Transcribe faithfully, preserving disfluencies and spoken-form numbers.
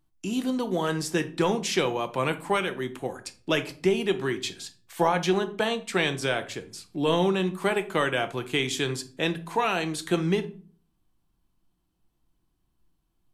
even the ones that don't show up on a credit report, like data breaches, fraudulent bank transactions, loan and credit card applications, and crimes committed.